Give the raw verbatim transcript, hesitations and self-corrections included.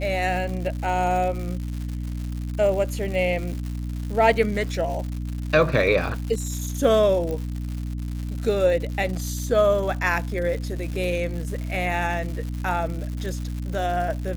and um, oh, what's her name? Radha Mitchell. Okay, yeah. Is so good and so accurate to the games, and um, just the the